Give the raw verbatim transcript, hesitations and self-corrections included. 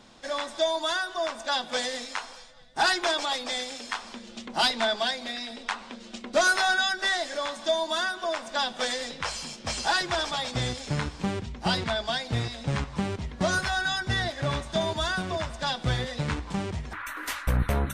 Nos tomamos café, ay mamaine, ay mamaine. Todos los negros tomamos café, ay mamaine, ay mamaine.